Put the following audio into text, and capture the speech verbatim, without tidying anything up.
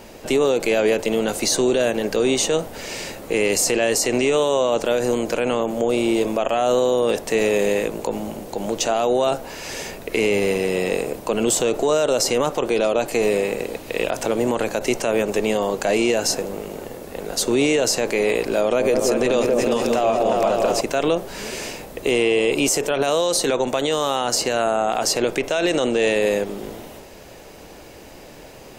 De que había tenido una fisura en el tobillo, eh, se la descendió a través de un terreno muy embarrado, este, con, con mucha agua, eh, con el uso de cuerdas y demás, porque la verdad es que eh, hasta los mismos rescatistas habían tenido caídas en, en la subida, o sea que la verdad que el sendero no estaba como para transitarlo. Eh, y se trasladó, se lo acompañó hacia, hacia el hospital, en donde